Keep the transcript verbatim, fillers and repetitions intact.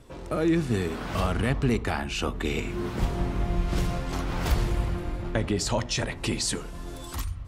A jövő a replikánsoké. Egész hadsereg készül.